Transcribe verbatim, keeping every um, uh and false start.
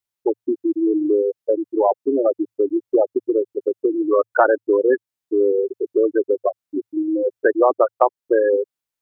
posibilul pentru a pune la dispoziția tuturor cetățenilor care doresc doze de vaccin în perioada șapte